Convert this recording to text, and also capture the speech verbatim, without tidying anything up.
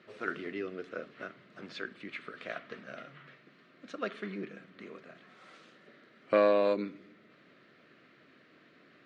Third year dealing with an uncertain future for a captain. Uh, what's it like for you to deal with that? Um,